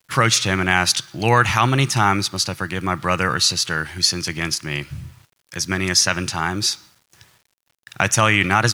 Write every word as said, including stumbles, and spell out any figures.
approached him and asked, "Lord, how many times must I forgive my brother or sister who sins against me? As many as seven times? I tell you, not as